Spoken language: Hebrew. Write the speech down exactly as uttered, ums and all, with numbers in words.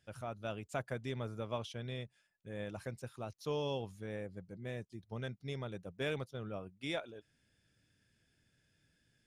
אחד, והריצה קדימה זה דבר שני, לכן צריך לעצור, ו- ובאמת להתבונן פנימה, לדבר עם עצמנו, להרגיע,